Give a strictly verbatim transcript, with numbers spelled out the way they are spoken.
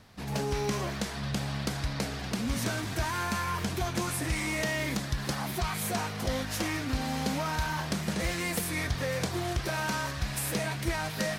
No jantar todos riem, a farsa continua. Ele se pergunta, será que a verdade